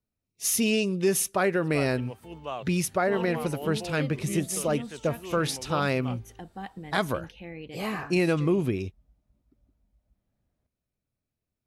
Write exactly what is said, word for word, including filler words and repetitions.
seeing this Spider-Man be Spider-Man for the first time because it's like the first time ever yeah. in a movie.